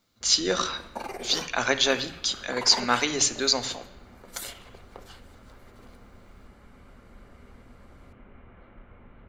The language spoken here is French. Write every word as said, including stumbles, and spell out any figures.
Tyr vit à Reykjavik avec son mari et ses deux enfants.